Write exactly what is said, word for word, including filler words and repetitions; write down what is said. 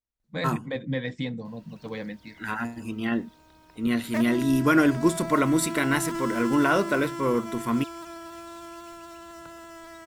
Me, Ah, me- me defiendo, no, no te voy a mentir. ah, genial, genial, genial. Y bueno, ¿el gusto por la música nace por algún lado, tal vez por tu familia?